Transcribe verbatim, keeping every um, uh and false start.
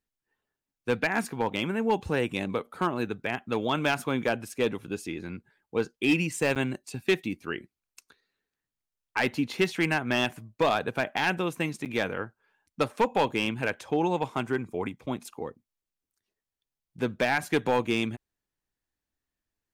the basketball game, and they will play again, but currently the ba- the one basketball game got scheduled for the season was eighty-seven to fifty-three. I teach history, not math, but if I add those things together, the football game had a total of one hundred forty points scored. The basketball game